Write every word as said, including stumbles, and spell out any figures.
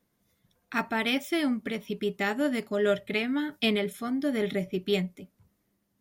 Aparece un precipitado de color crema en el fondo del recipiente.